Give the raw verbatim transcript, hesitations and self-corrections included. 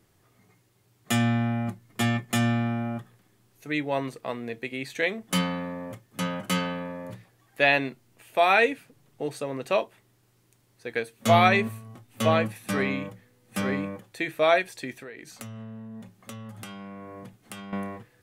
Three ones on the big E string. Then five, also on the top. So it goes five, five, three, three, two fives, two threes.